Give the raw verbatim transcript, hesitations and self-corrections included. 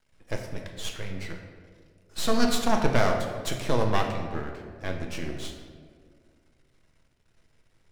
ethnic stranger. So let's talk about To Kill a Mockingbird and the Jews.